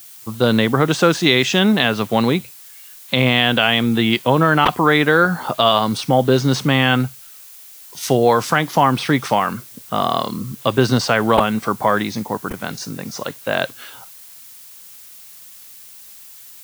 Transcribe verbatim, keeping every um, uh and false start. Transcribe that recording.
the Neighborhood Association as of one week. And I am the owner and operator, um, small businessman for Frank Farms Freak Farm, um, a business I run for parties and corporate events and things like that.